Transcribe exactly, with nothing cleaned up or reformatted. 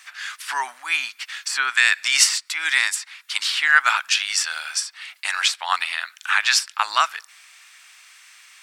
for a week so that these students can hear about Jesus and respond to him. I just, I love it.